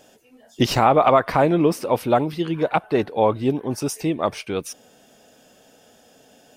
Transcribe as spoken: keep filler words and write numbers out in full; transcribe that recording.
Ich habe aber keine Lust auf langwierige Update-Orgien und Systemabstürze.